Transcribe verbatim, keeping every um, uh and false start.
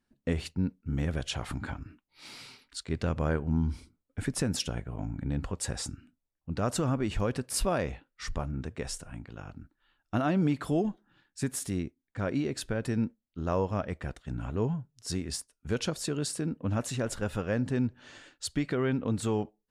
echten Mehrwert schaffen kann. Es geht dabei um Effizienzsteigerung in den Prozessen. Und dazu habe ich heute zwei spannende Gäste eingeladen. An einem Mikro sitzt die K I-Expertin Laura Eckert-Rinallo. Sie ist Wirtschaftsjuristin und hat sich als Referentin, Speakerin und so